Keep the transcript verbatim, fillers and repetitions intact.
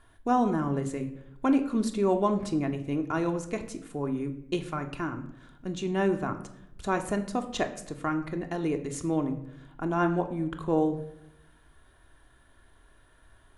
Well now, Lizzie, when it comes to your wanting anything, I always get it for you, if I can, and you know that, but I sent off cheques to Frank and Elliot this morning, and I'm what you'd call